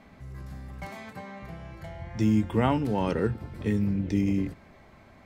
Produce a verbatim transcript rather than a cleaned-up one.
The groundwater in the